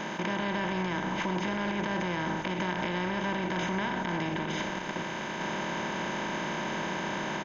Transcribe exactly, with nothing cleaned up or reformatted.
eragina, funtzionalitatea eta erabilgarritasuna handituz.